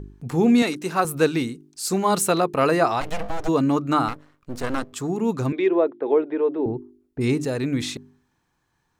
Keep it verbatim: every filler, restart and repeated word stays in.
ಭೂಮಿಯ ಇತಿಹಾಸ್ದಲ್ಲಿ ಸುಮಾರ್ ಸಲ ಪ್ರಳಯ ಆಗಿರ್ಬೋದು ಅನ್ನೋದ್ನ ಜನ ಚೂರೂ ಗಂಭೀರ್ವಾಗ್ ತಗೊಳ್ದಿರೋದು ಬೇಜಾರಿನ್ ವಿಷ್ಯ.